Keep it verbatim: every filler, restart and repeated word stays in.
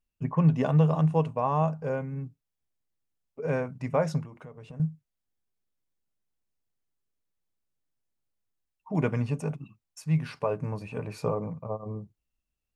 Sekunde, die andere Antwort war ähm, äh, die weißen Blutkörperchen. Puh, da bin ich jetzt etwas zwiegespalten, muss ich ehrlich sagen. Ähm,